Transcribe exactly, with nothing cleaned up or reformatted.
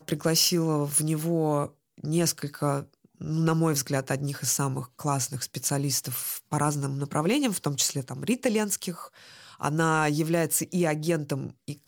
пригласила в него несколько, на мой взгляд, одних из самых классных специалистов по разным направлениям, в том числе там Рита Ленских. Она является и агентом, и